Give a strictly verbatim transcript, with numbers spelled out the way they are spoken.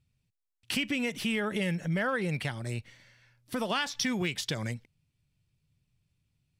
Keeping it here in Marion County for the last two weeks, Tony.